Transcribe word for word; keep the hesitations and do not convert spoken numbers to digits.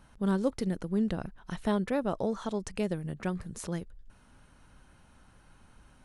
When I looked in at the window, I found Drebber all huddled together in a drunken sleep.